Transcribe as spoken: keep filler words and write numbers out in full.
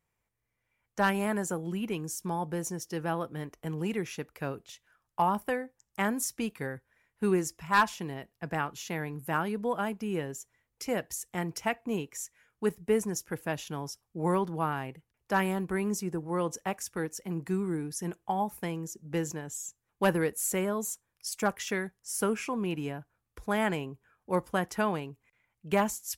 Diane is a leading small business development and leadership coach, author, and speaker who is passionate about sharing valuable ideas, tips, and techniques with business professionals worldwide. Diane brings you the world's experts and gurus in all things business, whether it's sales, structure, social media, planning, or plateauing. Guests